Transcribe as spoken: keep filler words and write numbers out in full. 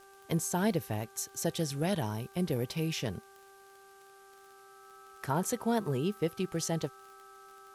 and side effects such as red eye and irritation. Consequently, fifty percent of